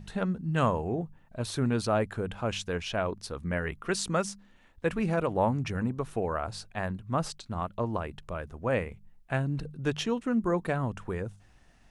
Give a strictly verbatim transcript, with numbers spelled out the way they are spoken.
him know, as soon as I could hush their shouts of Merry Christmas, that we had a long journey before us and must not alight by the way. And the children broke out with,